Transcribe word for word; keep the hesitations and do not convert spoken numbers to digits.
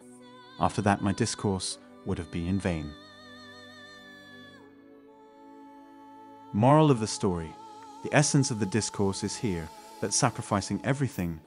After that my discourse would have been in vain. Moral of the story. The essence of the discourse is here that sacrificing everything